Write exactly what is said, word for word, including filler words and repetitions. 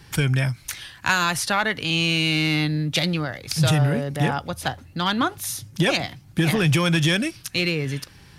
firm now? Uh, I started in January. So January, about, yep. what's that, nine months? Yep. Yeah. Beautiful. Yeah. Enjoying the journey? It is. It's